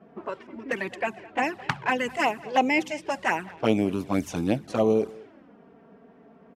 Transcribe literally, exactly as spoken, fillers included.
Podymeczka, tak? Ale tak, dla mężczyzn to tak. Fajne rozmaicenie. Całe